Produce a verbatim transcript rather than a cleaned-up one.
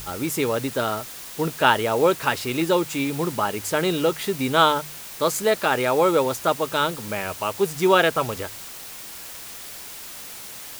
हांवी सेवा दितां, पूण कार्यावळ खाशेली जावची म्हूण बारीकसाणेन लक्ष दिना तसल्या कार्यावळ वेवस्थापकांक मेळपाकूच जिवार येता म्हज्या.